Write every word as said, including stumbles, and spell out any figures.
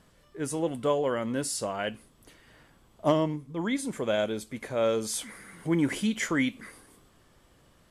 is a little duller on this side. Um, the reason for that is because when you heat treat